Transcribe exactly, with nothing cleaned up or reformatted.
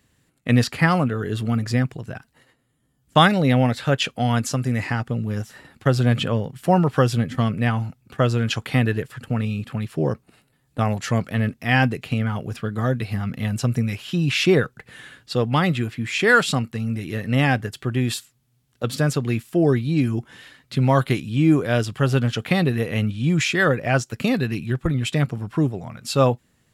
And this calendar is one example of that. Finally, I want to touch on something that happened with presidential, former President Trump, now presidential candidate for twenty twenty-four, Donald Trump, and an ad that came out with regard to him and something that he shared. So mind you, if you share something, that an ad that's produced ostensibly for you to market you as a presidential candidate and you share it as the candidate, you're putting your stamp of approval on it. So